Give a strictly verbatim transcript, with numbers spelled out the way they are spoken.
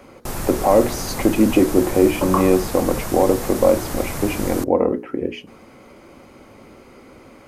The park's strategic location near so much water provides much fishing and water recreation.